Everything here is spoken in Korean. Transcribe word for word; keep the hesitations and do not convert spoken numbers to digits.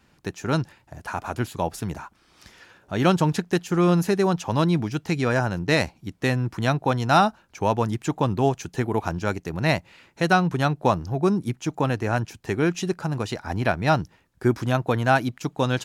대출은 다 받을 수가 없습니다. 이런 정책 대출은 세대원 전원이 무주택이어야 하는데 이땐 분양권이나 조합원 입주권도 주택으로 간주하기 때문에 해당 분양권 혹은 입주권에 대한 주택을 취득하는 것이 아니라면 그 분양권이나 입주권을